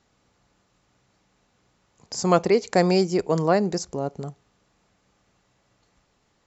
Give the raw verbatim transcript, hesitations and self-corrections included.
смотреть комедии онлайн бесплатно